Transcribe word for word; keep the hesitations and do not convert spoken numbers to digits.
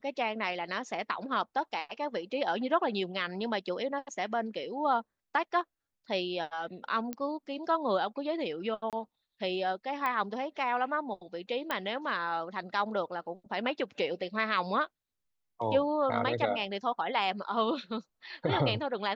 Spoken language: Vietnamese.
cái trang này là nó sẽ tổng hợp tất cả các vị trí ở như rất là nhiều ngành, nhưng mà chủ yếu nó sẽ bên kiểu uh, tech á, thì uh, ông cứ kiếm có người ông cứ giới thiệu vô, thì uh, cái hoa hồng tôi thấy cao lắm á, một vị trí mà nếu mà thành công được là cũng phải mấy chục triệu tiền hoa hồng á. Ồ, chứ mấy trăm ngàn thì thôi khỏi làm. Ừ mấy trăm ngàn thôi đừng làm